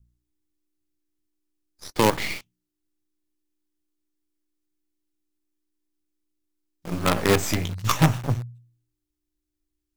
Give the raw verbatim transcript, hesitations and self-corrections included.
ستور لا ياسين